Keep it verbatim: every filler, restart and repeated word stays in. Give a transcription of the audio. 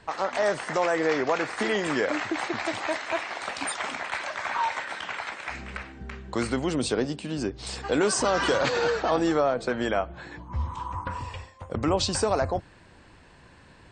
Un F dans la grille. What a feeling. À cause de vous, je me suis ridiculisé. Le cinq. On y va, Jamila. Blanchisseur à la campagne.